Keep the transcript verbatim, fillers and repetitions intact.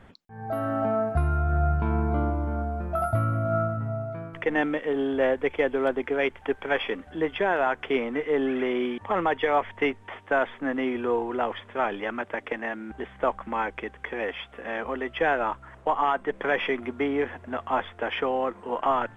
Kien hemm dik jgħidula the Great Depression. Li ġara kien illi bħalma ġara ftit ta' snin ilu l-Awstralja meta kien hemm l-stock market crashed u li ġara waqa' depression kbir, nuqqas ta' xogħol u qatt